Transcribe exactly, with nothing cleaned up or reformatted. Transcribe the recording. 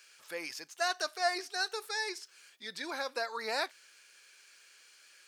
face. It's not the face, not the face. You do have that react.